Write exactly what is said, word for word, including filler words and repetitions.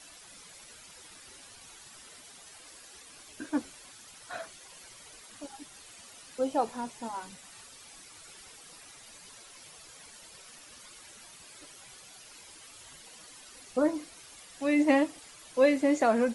微笑 pasta。我我以前我以前小时候